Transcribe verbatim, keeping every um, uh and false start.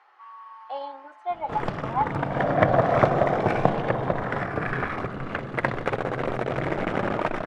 e industrias relacionadas.